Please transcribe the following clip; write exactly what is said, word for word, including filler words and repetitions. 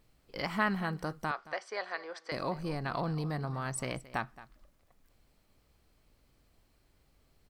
hänhän, tota, tai siellähän just se ohjeena on nimenomaan se, että